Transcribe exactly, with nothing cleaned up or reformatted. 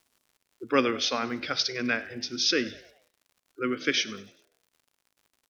the brother of Simon, casting a net into the sea. They were fishermen.